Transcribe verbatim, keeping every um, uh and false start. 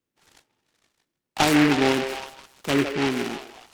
Pinewood, California.